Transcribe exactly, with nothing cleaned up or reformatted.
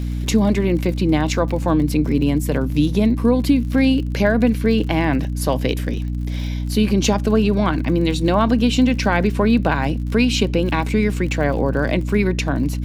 two hundred fifty natural performance ingredients that are vegan, cruelty-free, paraben-free, and sulfate-free. So you can shop the way you want. I mean, there's no obligation to try before you buy, free shipping after your free trial order, and free returns.